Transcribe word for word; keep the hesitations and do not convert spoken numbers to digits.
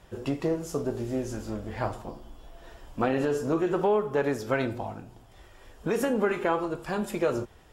The details of the diseases will be helpful. Might I just look at the board? That is very important. Listen very carefully to the pemphigus.